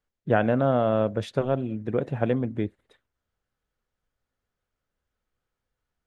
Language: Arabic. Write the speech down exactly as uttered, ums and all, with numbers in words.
يعني انا بشتغل دلوقتي حاليا من البيت.